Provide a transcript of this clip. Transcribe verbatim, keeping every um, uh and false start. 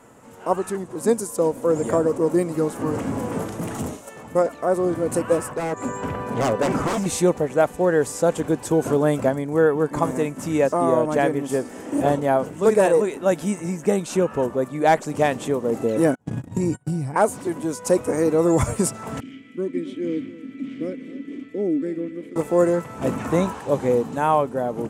opportunity presents itself for the yeah. cargo throw, then he goes for it. But I was always going to take that stock. Wow, that crazy shield pressure, that forward air is such a good tool for Link. I mean, we're we're commentating T at the oh, uh, championship, goodness. and yeah, look, look at, at it. Look, like he, he's getting shield poke. Like you actually can't shield right there. Yeah, he he has to just take the hit, otherwise broken shield. But oh, they going for the forward air. I think okay, now a grab will